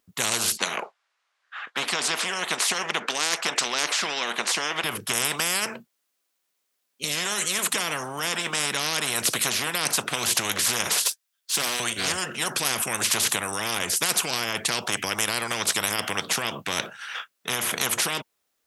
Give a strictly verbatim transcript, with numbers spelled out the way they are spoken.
does, though. Because if you're a conservative black intellectual or a conservative gay man, you're, you've got a ready-made audience because you're not supposed to exist. So yeah. your your platform is just going to rise. That's why I tell people, I mean, I don't know what's going to happen with Trump, but if if Trump